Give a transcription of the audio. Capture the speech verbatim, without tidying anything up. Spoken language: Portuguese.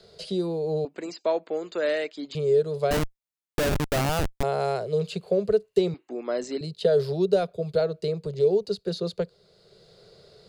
Acho que o, o principal ponto é que dinheiro vai te ajudar a... Não te compra tempo, mas ele te ajuda a comprar o tempo de outras pessoas para